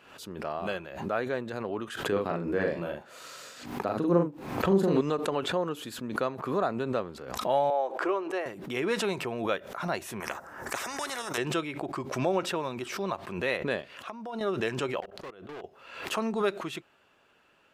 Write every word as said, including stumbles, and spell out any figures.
습니다. 네네. 나이가 이제 한 오륙십 되어 가는데 네. 나도 그럼 평생 못 넣었던 걸 채워넣을 수 있습니까? 그건 안 된다면서요. 어 그런데 예외적인 경우가 하나 있습니다. 그러니까 한 번이라도 낸 적이 있고 그 구멍을 채워넣는 게 추후 나쁜데 네. 한 번이라도 낸 적이 없더라도 천구백구십